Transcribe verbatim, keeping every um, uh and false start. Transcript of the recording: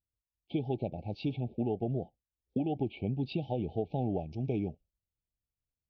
最后再把它切成胡萝卜末，胡萝卜全部切好以后放入碗中备用。